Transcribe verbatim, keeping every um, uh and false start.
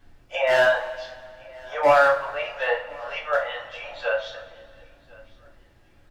and you are a believer, believer in Jesus,